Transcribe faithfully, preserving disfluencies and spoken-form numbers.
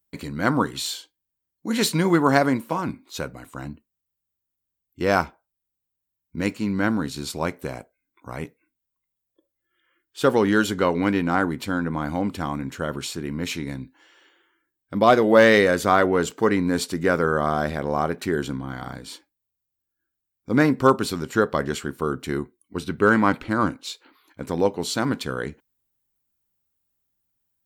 Making memories? We just knew we were having fun, said my friend. Yeah, making memories is like that, right? Several years ago, Wendy and I returned to my hometown in Traverse City, Michigan. And by the way, as I was putting this together, I had a lot of tears in my eyes. The main purpose of the trip I just referred to was to bury my parents at the local cemetery